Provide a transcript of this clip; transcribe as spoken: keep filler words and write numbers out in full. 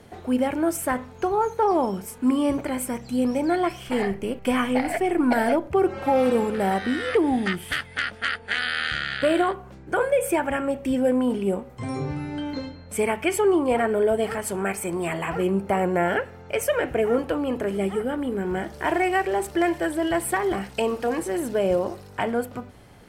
cuidarnos a todos mientras atienden a la gente que ha enfermado por coronavirus. Pero, ¿dónde se habrá metido Emilio? ¿Será que su niñera no lo deja asomarse ni a la ventana? Eso me pregunto mientras le ayudo a mi mamá a regar las plantas de la sala. Entonces veo a los papás